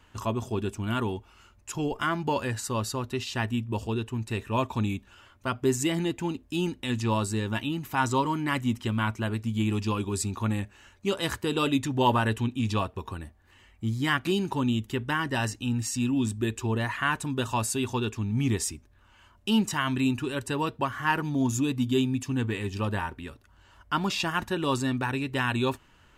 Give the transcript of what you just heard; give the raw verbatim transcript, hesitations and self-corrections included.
انتخاب خودتونه رو توأم با احساسات شدید با خودتون تکرار کنید و به ذهنتون این اجازه و این فضا رو ندید که مطلب دیگه ای رو جایگزین کنه یا اختلالی تو باورتون ایجاد بکنه. یقین کنید که بعد از این سی روز به طور حتم به خواسته خودتون میرسید. این تمرین تو ارتباط با هر موضوع دیگه ای میتونه به اجرا در بیاد، اما شرط لازم برای دریافت